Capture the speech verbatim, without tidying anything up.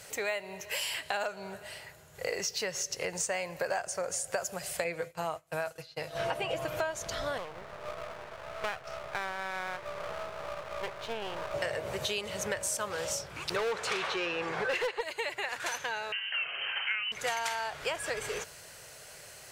to end. Um, it's just insane, but that's what's that's my favourite part about the show. I think it's the first time that uh, that Jean, uh, the Jean has met Summers. Naughty Jean. and, uh, yeah, so it's. it's